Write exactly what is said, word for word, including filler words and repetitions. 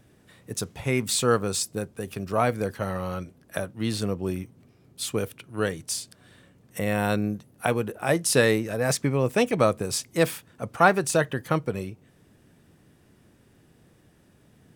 It's a paved service that they can drive their car on at reasonably swift rates. And I would, I'd say, I'd ask people to think about this. If a private sector company